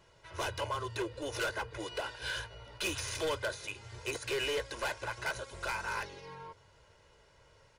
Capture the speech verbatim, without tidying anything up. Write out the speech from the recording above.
Vai tomar no teu cu, filha da puta. Que foda-se. Esqueleto vai pra casa do caralho.